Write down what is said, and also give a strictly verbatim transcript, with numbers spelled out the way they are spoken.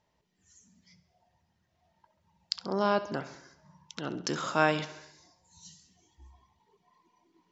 Ладно, отдыхай.